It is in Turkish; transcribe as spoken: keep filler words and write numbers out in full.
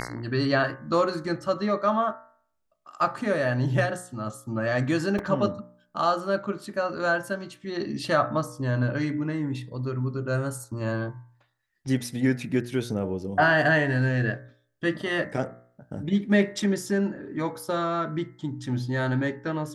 gibi. Yani doğru düzgün tadı yok ama akıyor yani yersin aslında. Yani gözünü kapatıp Hmm. ağzına kurtçuk versem hiçbir şey yapmazsın yani. Ay bu neymiş odur budur demezsin yani. Cips bir götü- götürüyorsun abi o zaman. A- Aynen öyle. Peki Kan- Big Mac'çi misin yoksa Big King'çi misin? Yani McDonald's